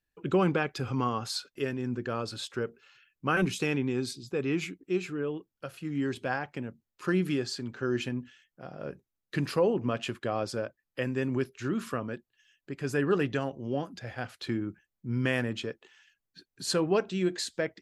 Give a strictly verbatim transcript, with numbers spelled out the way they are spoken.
Going back to Hamas and in the Gaza Strip, my understanding is, is that Israel, a few years back in a previous incursion, uh, controlled much of Gaza and then withdrew from it because they really don't want to have to manage it. So what do you expect